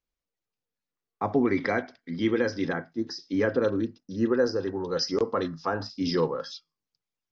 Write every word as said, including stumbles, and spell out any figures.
Ha publicat llibres didàctics i ha traduït llibres de divulgació per a infants i joves.